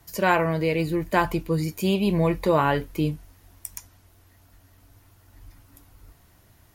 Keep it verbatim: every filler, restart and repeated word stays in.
mostrarono dei risultati positivi molto alti.